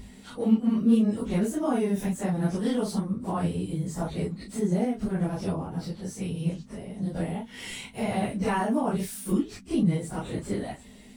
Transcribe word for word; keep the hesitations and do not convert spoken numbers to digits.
Och min upplevelse var ju faktiskt även att vi då som var i, i startled tio på grund av att jag var naturligtvis helt eh, nybörjare. Eh, där var det fullt inne i startled tio.